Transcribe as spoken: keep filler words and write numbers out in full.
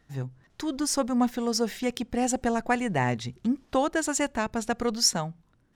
Tudo sob uma filosofia que preza pela qualidade, em todas as etapas da produção.